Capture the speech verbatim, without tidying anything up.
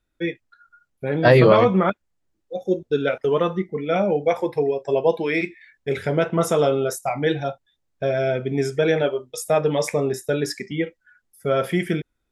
فاهمني؟ ايوه فبقعد ايوه. معاه، باخد الاعتبارات دي كلها، وباخد هو طلباته ايه، الخامات مثلا اللي استعملها. آه بالنسبه لي انا ب- بستخدم اصلا الستانلس كتير. ففي في